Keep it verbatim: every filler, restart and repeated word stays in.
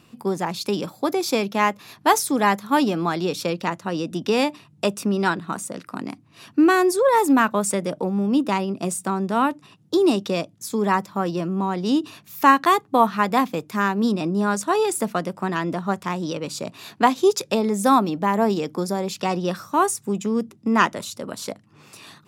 گذشته خود شرکت و صورت‌های مالی شرکت‌های دیگه اطمینان حاصل کنه. منظور از مقاصد عمومی در این استاندارد اینه که صورت‌های مالی فقط با هدف تأمین نیازهای استفاده کننده ها تهیه بشه و هیچ الزامی برای گزارشگری خاص وجود نداشته باشه.